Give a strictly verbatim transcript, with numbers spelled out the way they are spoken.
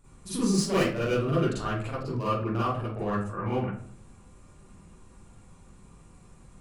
This was a sight that at another time Captain Blood would not have borne for a moment.